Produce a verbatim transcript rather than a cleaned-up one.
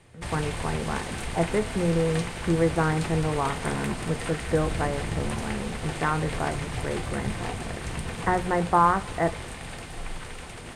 in twenty twenty-one. At this meeting, he resigned from the law firm, which was built by his family and founded by his great-grandfather. As my boss at